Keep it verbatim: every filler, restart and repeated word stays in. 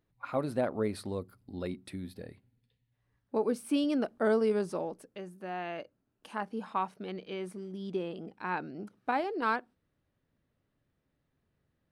How does that race look late Tuesday? What we're seeing in the early results is that Kathy Hoffman is leading um, by a not